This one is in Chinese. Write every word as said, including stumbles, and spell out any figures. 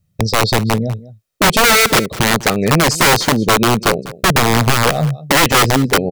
燃烧生命啊！我觉得有点夸张诶，那个社畜的那种不同文化啊，我也觉得是一种